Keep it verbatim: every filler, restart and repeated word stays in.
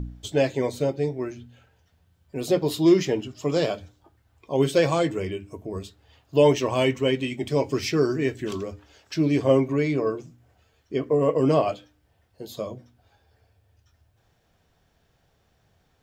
snacking on something, where you know, simple solutions for that. Always stay hydrated, of course. As long as you're hydrated, you can tell for sure if you're uh, truly hungry or, or or not. And so